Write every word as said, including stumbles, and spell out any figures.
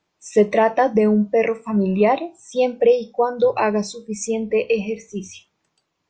Se trata de un perro familiar siempre y cuando haga suficiente ejercicio.